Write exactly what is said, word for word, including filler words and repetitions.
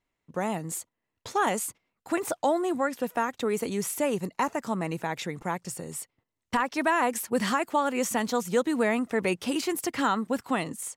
brands. Plus, Quince only works with factories that use safe and ethical manufacturing practices. Pack your bags with high-quality essentials you'll be wearing for vacations to come with Quince.